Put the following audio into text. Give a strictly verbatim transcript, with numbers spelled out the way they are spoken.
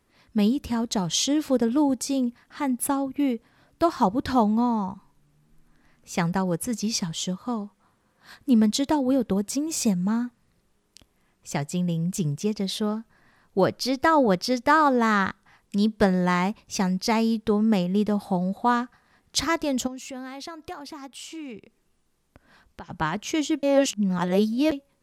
每一条找师傅的路径和遭遇都好不同哦。想到我自己小时候，你们知道我有多惊险吗？小精灵紧接着说，我知道我知道啦，你本来想摘一朵美丽的红花，差点从悬崖上掉下去，爸爸却是被拿了一